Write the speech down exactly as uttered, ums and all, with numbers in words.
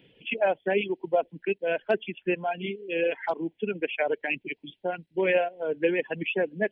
چی ئاسایی وەکو باسم کرد خەڵکی سلێمانی حەڕووترن لە شارەکانی کوردستان بۆیە لەوێ هەمیشە